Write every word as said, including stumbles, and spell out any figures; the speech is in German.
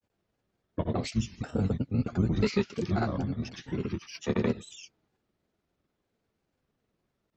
Aus diesen Gründen gründete er nicht Felix Spaeth.